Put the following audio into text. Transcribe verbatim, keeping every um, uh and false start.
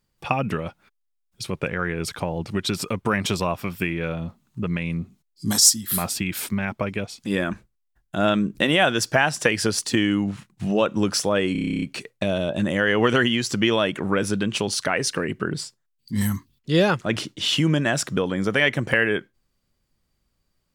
Padra is what the area is called, which is uh, branches off of the uh, the main Massif. Massif map, I guess. Yeah. Um, and yeah, this pass takes us to what looks like uh, an area where there used to be like residential skyscrapers. Yeah. Yeah. Like human-esque buildings. I think I compared it